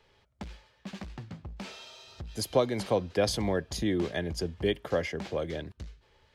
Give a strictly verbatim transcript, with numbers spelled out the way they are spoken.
This plugin is called Decimort two, and it's a bit crusher plugin.